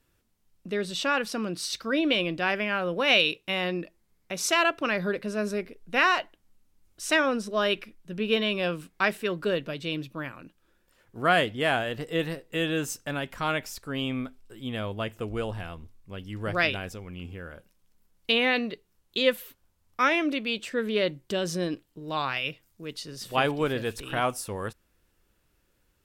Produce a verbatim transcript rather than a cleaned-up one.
there's a shot of someone screaming and diving out of the way. And I sat up when I heard it because I was like, that sounds like the beginning of I Feel Good by James Brown. Right. Yeah. It it it is an iconic scream, you know, like the Wilhelm. Like you recognize right. it when you hear it. And if IMDb trivia doesn't lie, which is fifty fifty, why would it? It's crowdsourced.